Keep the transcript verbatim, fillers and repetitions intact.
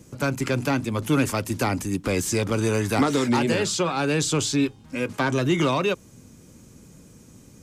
tanti cantanti, ma tu ne hai fatti tanti di pezzi, eh, per dire la verità. Madonnina. Adesso, adesso si eh, parla di Gloria.